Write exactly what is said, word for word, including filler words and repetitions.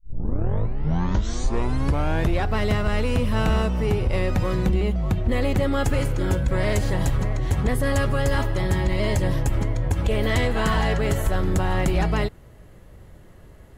Somebody up a level happy epondi. Nelly take my piece, no pressure. That's all up well up then I leisure. Can I vibe with somebody up a